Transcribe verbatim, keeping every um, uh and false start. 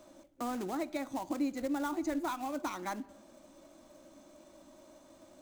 เออหรือว่าให้แกขอเขาดีจะได้มาเล่าให้ฉันฟังว่ามันต่างกัน